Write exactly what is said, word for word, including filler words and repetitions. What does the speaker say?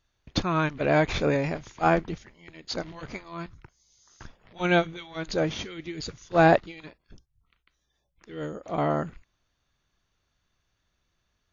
time, but actually I have five different units I'm working on. One of the ones I showed you is a flat unit. There are